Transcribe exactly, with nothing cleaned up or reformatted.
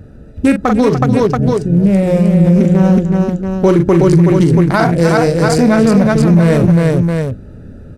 Και παγκόσμιο. Πολύ, πολύ, πολύ, πολύ. Εσένα λέω να